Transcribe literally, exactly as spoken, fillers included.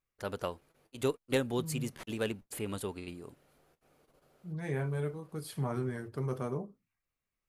था बताओ, जो इंडियन बोथ हम्म, सीरीज पहली वाली फेमस हो गई हो। नहीं यार, मेरे को कुछ मालूम नहीं है, तुम बता दो।